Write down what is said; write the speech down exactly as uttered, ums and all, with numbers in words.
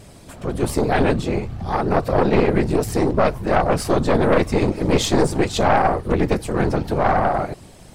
producing energy are not only reducing, but they are also generating emissions which are really detrimental to our